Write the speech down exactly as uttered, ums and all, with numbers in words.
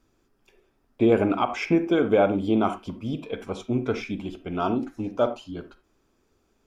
Deren Abschnitte werden je nach Gebiet etwas unterschiedlich benannt und datiert.